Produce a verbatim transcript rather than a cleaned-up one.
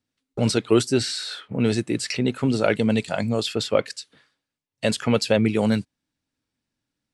Unser größtes Universitätsklinikum, das Allgemeine Krankenhaus, versorgt eins Komma zwei Millionen